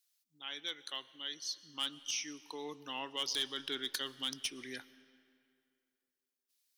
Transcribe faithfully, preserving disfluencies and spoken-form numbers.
neither recognized Manchukuo nor was able to recover Manchuria.